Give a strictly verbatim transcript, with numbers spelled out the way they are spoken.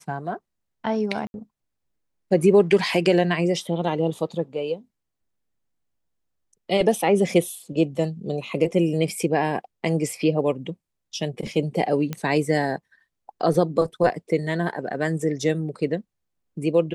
فاهمة؟ ايوه ايوه. فدي برضو الحاجة اللي أنا عايزة أشتغل عليها الفترة الجاية. آه، بس عايزة أخس جدا، من الحاجات اللي نفسي بقى أنجز فيها برضو، عشان تخنت قوي، فعايزة أظبط وقت إن أنا أبقى بنزل جيم وكده. دي برضو